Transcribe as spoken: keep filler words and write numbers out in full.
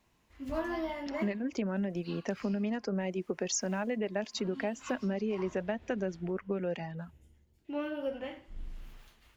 Nell'ultimo anno di vita fu nominato medico personale dell'arciduchessa Maria Elisabetta d'Asburgo-Lorena.